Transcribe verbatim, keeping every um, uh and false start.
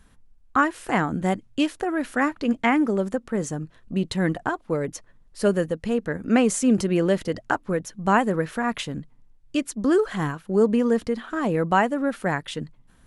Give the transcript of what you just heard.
I found that if the refracting angle of the prism be turned upwards, so that the paper may seem to be lifted upwards by the refraction, its blue half will be lifted higher by the refraction,